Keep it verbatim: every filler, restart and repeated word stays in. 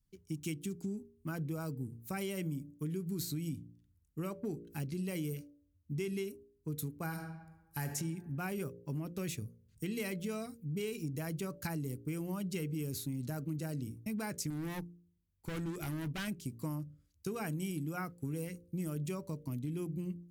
Ikechukwu Maduagu, Fáyẹ̀mí Olúbùsúyì rọ́pò Adélẹ́yẹ, Délé Òtúpá àti Báyọ̀ Ọmọ́tọ̀ṣọ́. Ilé-ẹjọ́ gbé ìdájọ́ kalẹ̀ pé wọ́n jẹ̀bi ẹ̀sùn ìdágunjalè nígbà tí wọ́n kọlu àwọn báǹkì kan tó wà ní ìlú Àkúrẹ́ ní ọjọ́ kọkàndínlógún